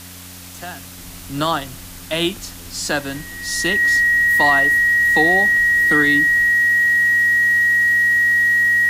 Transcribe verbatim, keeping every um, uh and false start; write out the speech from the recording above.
ten, nine, eight, seven, six, five, four, three,